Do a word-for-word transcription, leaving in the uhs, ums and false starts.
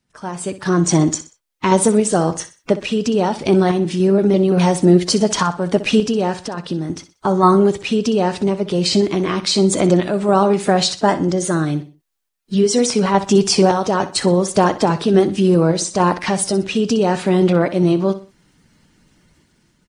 Classic content. As a result, the P D F inline viewer menu has moved to the top of the P D F document, along with P D F navigation and actions and an overall refreshed button design. Users who have d two l dot tools dot document viewers dot custom P D F renderer enabled